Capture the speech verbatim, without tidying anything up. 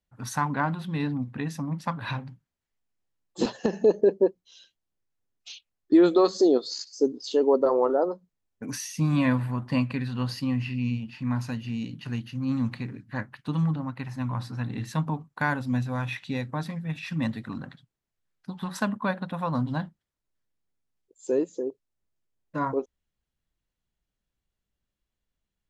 Salgados mesmo, o preço é muito salgado. E os docinhos? Você chegou a dar uma olhada? Sim, eu vou ter aqueles docinhos de, de massa de, de leite ninho, que, cara, que todo mundo ama aqueles negócios ali. Eles são um pouco caros, mas eu acho que é quase um investimento aquilo dali. Tu, tu sabe qual é que eu tô falando, né? Sei, sei. Tá.